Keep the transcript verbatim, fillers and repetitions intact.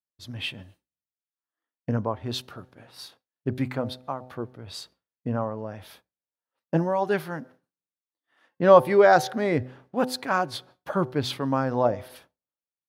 His mission and about His purpose. It becomes our purpose in our life. And we're all different. You know, if you ask me, what's God's purpose for my life?